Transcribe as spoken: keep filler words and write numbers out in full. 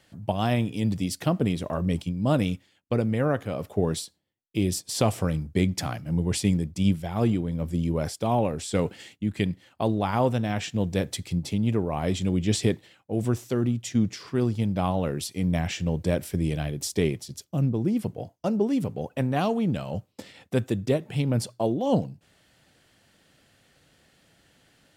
buying into these companies are making money. But America, of course, is suffering big time. I mean, we're seeing the devaluing of the U S dollar. So you can allow the national debt to continue to rise. You know, we just hit over thirty-two trillion dollars in national debt for the United States. It's unbelievable, unbelievable. And now we know that the debt payments alone